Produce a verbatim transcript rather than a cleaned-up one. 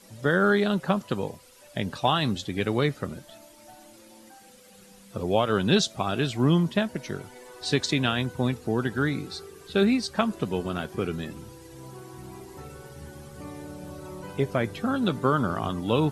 very uncomfortable and climbs to get away from it. The water in this pot is room temperature, sixty-nine point four degrees, so he's comfortable when I put him in. If I turn the burner on low